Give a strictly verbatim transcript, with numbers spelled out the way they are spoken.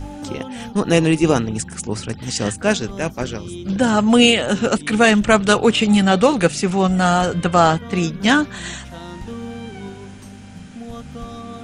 Ну, наверное, Лидия Ивановна несколько слов сначала скажет, да, пожалуйста. Да, мы открываем, правда, очень ненадолго, всего на два-три дня.